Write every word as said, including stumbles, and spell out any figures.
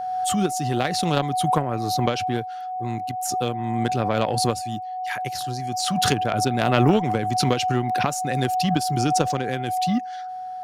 zusätzliche Leistungen damit zukommen. Also zum Beispiel ähm, gibt es ähm, mittlerweile auch sowas wie ja, exklusive Zutritte, also in der analogen Welt, wie zum Beispiel du hast ein N F T, bist ein Besitzer von dem N F T